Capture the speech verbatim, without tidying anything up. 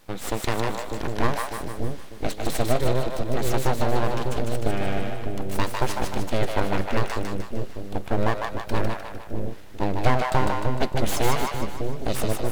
cent quarante et je pense savoir la sensation d'avoir un petit peu de ça approche parce qu'il était sur le plat donc pour moi donc dans le temps de pousser et c'est